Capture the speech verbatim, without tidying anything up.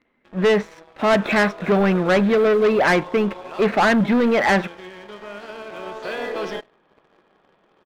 this podcast going regularly. I think if I'm doing it as